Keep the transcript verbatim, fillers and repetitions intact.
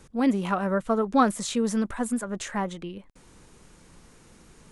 Wendy, however, felt at once that she was in the presence of a tragedy.